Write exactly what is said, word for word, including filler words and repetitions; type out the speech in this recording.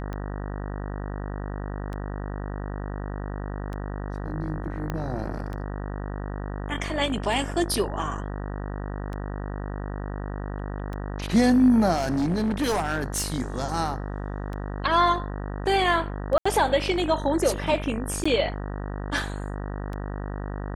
餐厅不吃饭。那看来你不爱喝酒啊。天哪，你那么这玩意儿起子啊？啊，对啊，我想的是那个红酒开瓶器。